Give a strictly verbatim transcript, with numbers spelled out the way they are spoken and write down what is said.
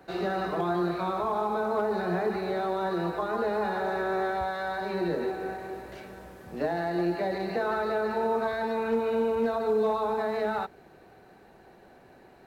الشهر الحرام والهدي والقلائد ذلك لتعلموا أن الله يعلم